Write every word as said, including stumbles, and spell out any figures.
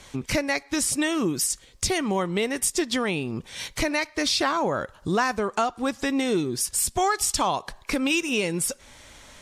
Connect the snooze, ten more minutes to dream. Connect the shower, lather up with the news, sports talk, comedians,